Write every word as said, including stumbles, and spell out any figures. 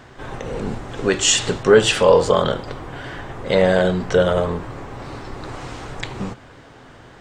which the bridge falls on it, and um,